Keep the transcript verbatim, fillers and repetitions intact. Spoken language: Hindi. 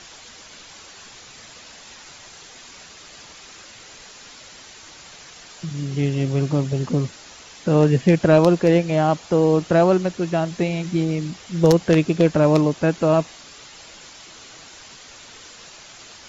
जी जी बिल्कुल बिल्कुल। तो जैसे ट्रैवल करेंगे आप, तो ट्रैवल में तो जानते हैं कि बहुत तरीके का ट्रैवल होता है, तो आप